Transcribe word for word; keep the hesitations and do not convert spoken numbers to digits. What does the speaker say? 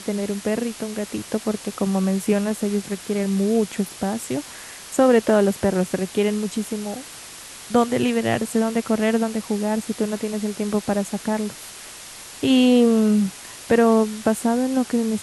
tener un perrito, un gatito, porque como mencionas, ellos requieren mucho espacio. Sobre todo los perros requieren muchísimo dónde liberarse, dónde correr, dónde jugar, si tú no tienes el tiempo para sacarlos. Y, pero basado en lo que me